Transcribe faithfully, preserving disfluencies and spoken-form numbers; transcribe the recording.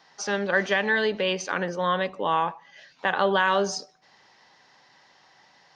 customs are generally based on Islamic law that allows